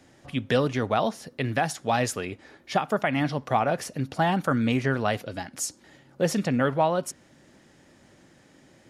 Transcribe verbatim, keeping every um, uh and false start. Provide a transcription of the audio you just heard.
You build your wealth, invest wisely, shop for financial products, and plan for major life events. Listen to NerdWallet's